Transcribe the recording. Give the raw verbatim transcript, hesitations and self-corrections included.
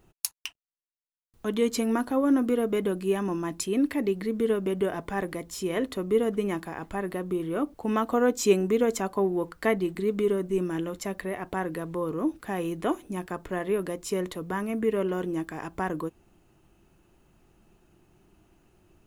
Odiechieng' ma kawuono biro bedo gi yamo matin ka digri biro bedo apar gachiel to biro dhi nyaka apar gabiriyo kuma koro chieng' biro chako wuok ka digri biro dhi malo chakre apar gaboro kaidho nyaka prariyo gachiel to bang'e biro lor nyaka apar gochiko.